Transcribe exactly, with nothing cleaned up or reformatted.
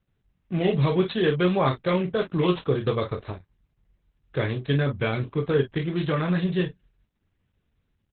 ମୁଁ ଭାବୁଛି ଏବେ ମୋ ଆକାଉଣ୍ଟଟା କ୍ଲୋଜ୍ କରିଦେବା କଥା, କାହିଁକି ନା ବ୍ୟାଙ୍କକୁ ତ ଏତିକି ବି ଜଣା ନାହିଁ ଯେ